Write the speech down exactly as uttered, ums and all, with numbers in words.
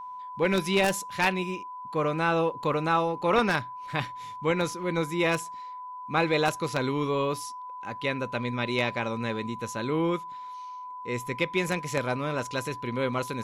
Buenos días, Hani Coronado, Coronado, Corona. buenos, buenos días, Mal Velasco, saludos. Aquí anda también María Cardona de Bendita Salud. Este, ¿qué piensan que se reanudan las clases primero de marzo en